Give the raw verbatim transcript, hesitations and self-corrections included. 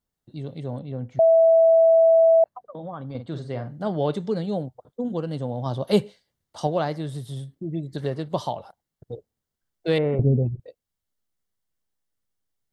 一种一种一种局文化里面就是这样，那我就不能用中国的那种文化说，哎，跑过来就是就是就就对不对？这不好了。对，对对对对。